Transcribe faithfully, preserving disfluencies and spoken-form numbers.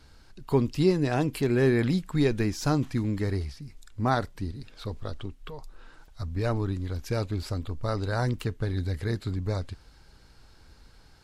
contiene anche le reliquie dei santi ungheresi, martiri soprattutto. Abbiamo ringraziato il Santo Padre anche per il decreto di beatitudine.